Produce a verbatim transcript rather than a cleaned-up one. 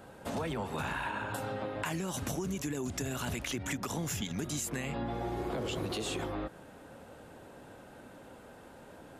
Voyons voir. Alors prenez de la hauteur avec les plus grands films Disney. Ah, j'en étais sûr.